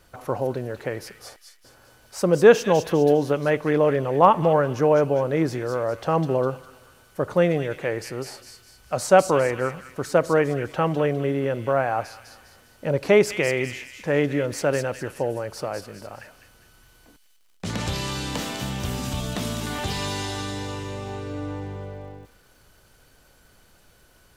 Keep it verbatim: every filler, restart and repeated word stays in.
for holding your cases. Some additional tools that make reloading a lot more enjoyable and easier are a tumbler for cleaning your cases, a separator for separating your tumbling media and brass, and a case gauge to aid you in setting up your full-length sizing die.